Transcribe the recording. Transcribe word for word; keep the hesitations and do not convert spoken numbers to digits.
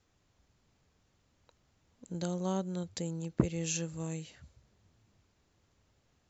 да ладно ты не переживай